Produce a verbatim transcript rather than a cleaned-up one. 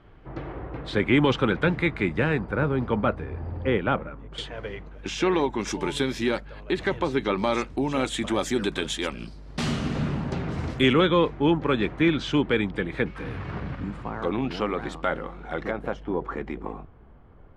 Seguimos con el tanque que ya ha entrado en combate, el Abrams. Solo con su presencia es capaz de calmar una situación de tensión. Y luego un proyectil súper inteligente. Con un solo disparo alcanzas tu objetivo.